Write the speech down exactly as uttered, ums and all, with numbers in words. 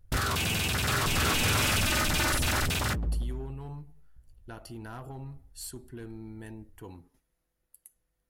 Tionum Latinarum Supplementum